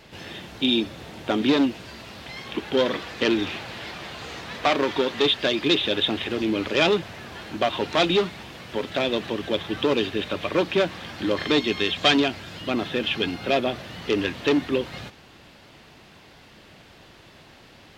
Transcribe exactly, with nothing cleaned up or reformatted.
y también por el párroco de esta iglesia de San Jerónimo el Real, bajo palio, portado por coadjutores de esta parroquia. Los reyes de España van a hacer su entrada en el templo